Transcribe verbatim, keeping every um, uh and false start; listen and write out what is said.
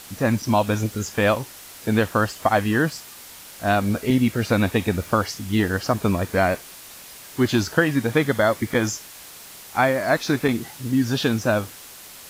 ten small businesses fail in their first five years. Um, eighty percent, I think, in the first year, something like that, which is crazy to think about because I actually think musicians have